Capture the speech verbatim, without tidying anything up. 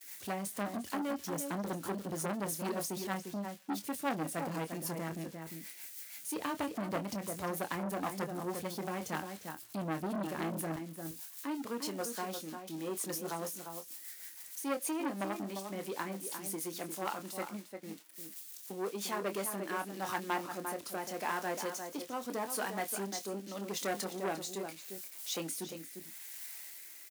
Kleister und alle, die aus anderen Gründen besonders viel auf sich halten, nicht für Faulenzer gehalten zu werden. Sie arbeiten in der Mittagspause einsam auf der Bürofläche weiter. Immer weniger einsam. Ein Brötchen muss reichen, die Mails müssen raus. Sie erzählen morgen nicht mehr wie einst, wie sie sich am Vorabend vergnügten. Oh, ich habe gestern Abend noch an meinem Konzept weitergearbeitet. Ich brauche dazu einmal zehn Stunden ungestörte Ruhe am Stück. Schenkst du die?